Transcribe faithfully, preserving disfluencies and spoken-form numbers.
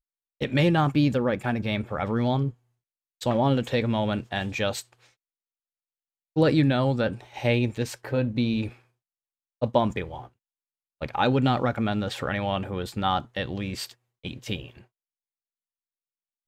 it may not be the right kind of game for everyone, so I wanted to take a moment and just let you know that, hey, this could be a bumpy one. Like, I would not recommend this for anyone who is not at least eighteen.